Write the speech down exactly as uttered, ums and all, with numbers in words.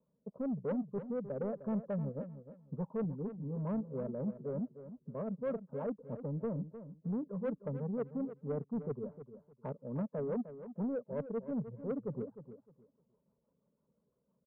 ᱮᱠᱷᱚᱱ ᱵᱟᱹᱧ ᱯᱩᱪᱷᱟᱹᱣ ᱫᱟᱲᱮᱭᱟᱜ ᱠᱟᱱ ᱛᱟᱦᱮᱸ ᱡᱚᱠᱷᱚᱱ ᱢᱤᱫ ᱧᱩᱢᱟᱱ ᱮᱭᱟᱨᱞᱟᱭᱤᱱᱥ ᱨᱮᱱ ᱵᱟᱨ ᱦᱚᱲ ᱯᱷᱞᱟইᱴ ᱮᱴᱮᱱᱰᱮᱱᱴ ᱢᱤᱫ ᱦᱚᱲ ᱥᱟᱸᱜᱷᱟᱨᱤᱭᱟᱹ ᱠᱤᱱ ᱭᱟᱨᱠᱤ ᱠᱮᱫᱮᱭᱟ ᱟᱨ ᱚᱱᱟ ᱛᱟᱭᱚᱢ ᱩᱱᱤ ᱚᱛ ᱨᱮᱠᱤᱱ ᱦᱤᱥᱟᱹᱲ ᱠᱮᱫᱮᱭᱟ᱾